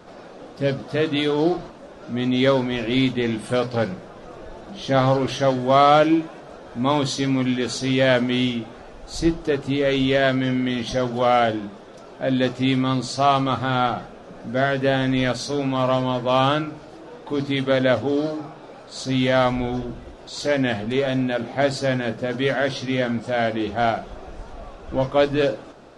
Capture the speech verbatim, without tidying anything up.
تبتدئ من يوم عيد الفطر. شهر شوال موسم لصيام ستة أيام من شوال، التي من صامها بعد أن يصوم رمضان كتب له صيام سنة، لأن الحسنة بعشر أمثالها. وقد